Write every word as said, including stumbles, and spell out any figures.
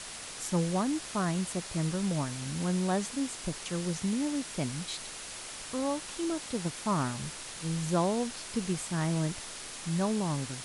So one fine September morning, when Leslie's picture was nearly finished, Earl came up to the farm, resolved to be silent no longer.